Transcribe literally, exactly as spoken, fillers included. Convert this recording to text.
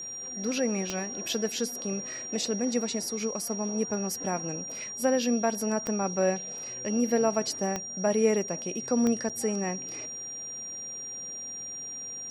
W dużej mierze i przede wszystkim, myślę, będzie właśnie służył osobom niepełnosprawnym. Zależy mi bardzo na tym, aby niwelować te bariery takie i komunikacyjne,